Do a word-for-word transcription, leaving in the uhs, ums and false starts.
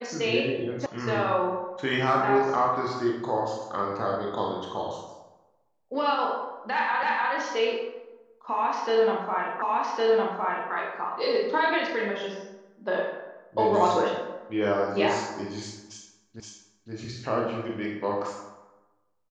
state. Yeah, yeah. Mm. So, So you have both that's out-of-state costs and private college costs. well, that out of state cost doesn't apply to private college. It, private is pretty much just the They overall just, tuition. yeah, Yeah. just they just they just charge you the big bucks.